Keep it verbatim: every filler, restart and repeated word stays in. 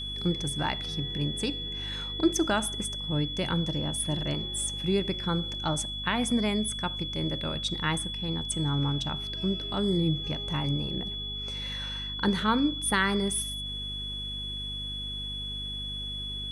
und das weibliche Prinzip. Und zu Gast ist heute Andreas Renz, früher bekannt als Eisenrenz, Kapitän der deutschen Eishockey-Nationalmannschaft und Olympiateilnehmer. Anhand seines